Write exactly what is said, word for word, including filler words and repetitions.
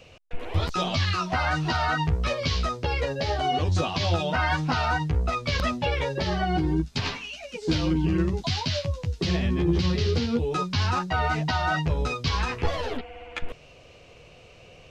So you can enjoy it.